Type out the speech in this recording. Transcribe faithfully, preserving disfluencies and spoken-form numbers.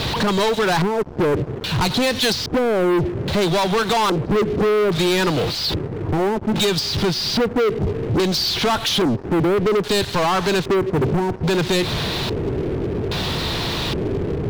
come over to house it, I can't just say, hey, while we're gone, take care of the animals. I have to give specific instruction for their benefit, for our benefit, for the cat's benefit.